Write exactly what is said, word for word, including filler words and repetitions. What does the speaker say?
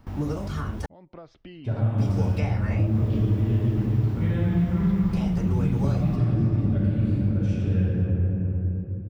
มึงก็ต้องถามจ้ะมีผัวแก่ไหมแก่แต่รวยด้วย